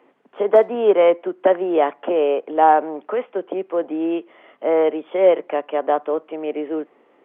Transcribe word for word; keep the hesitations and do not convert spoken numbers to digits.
C'è da dire tuttavia che la, questo tipo di eh, ricerca, che ha dato ottimi risultati